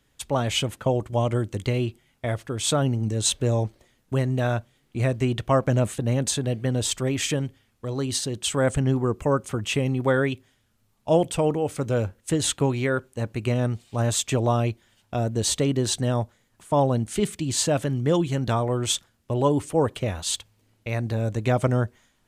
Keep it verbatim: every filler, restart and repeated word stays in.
splash of cold water the day after signing this bill when uh, you had the Department of Finance and Administration release its revenue report for January. All total for the fiscal year that began last July, uh, the state has now fallen fifty-seven million dollars below forecast. And uh, the governor